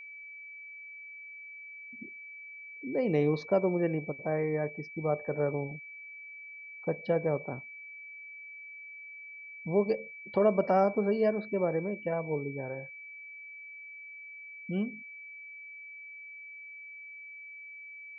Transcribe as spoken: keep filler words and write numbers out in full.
नहीं नहीं, उसका तो मुझे नहीं पता है यार, किसकी बात कर रहा हूँ। कच्चा क्या होता है? वो क्या? थोड़ा बता तो सही यार, उसके बारे में क्या बोलने जा रहा है? हम्म।